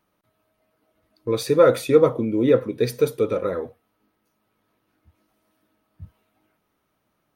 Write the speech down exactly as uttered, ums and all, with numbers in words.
La seva acció va conduir a protestes tot arreu.